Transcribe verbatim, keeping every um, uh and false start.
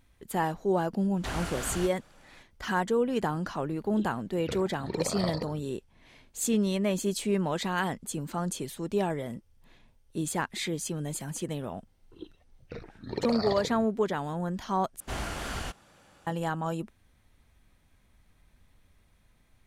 在户外公共场所吸烟。塔州绿党考虑工党对州长不信任动议。悉尼内西区谋杀案，警方起诉第二人。以下是新闻的详细内容。中国商务部长王文涛，澳大利亚贸易部